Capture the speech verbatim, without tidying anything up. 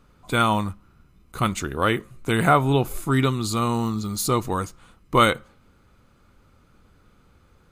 down country, right? They have little freedom zones and so forth, but